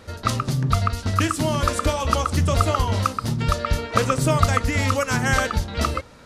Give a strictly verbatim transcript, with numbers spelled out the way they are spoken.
This one is called Mosquito Song. It's a song I did when I heard